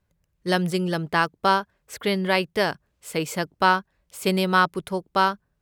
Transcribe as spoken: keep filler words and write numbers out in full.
ꯂꯝꯖꯤꯡ ꯂꯝꯇꯥꯛꯄ, ꯁꯀ꯭ꯔꯤꯟꯔꯥꯏꯇꯔ, ꯁꯩꯁꯛꯄ, ꯁꯤꯅꯦꯃꯥ ꯄꯨꯊꯣꯛꯄ